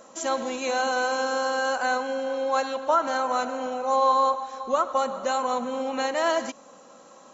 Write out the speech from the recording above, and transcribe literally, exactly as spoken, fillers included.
ضياء والقمر نورا وقدره منازل